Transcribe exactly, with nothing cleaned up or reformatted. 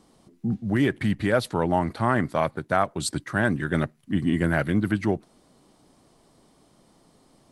we at P P S for a long time thought that that was the trend. You're going to, you're going to have individual